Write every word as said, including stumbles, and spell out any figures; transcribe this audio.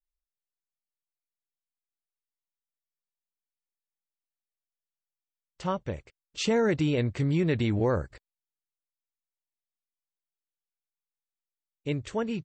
Charity and community work. In twenty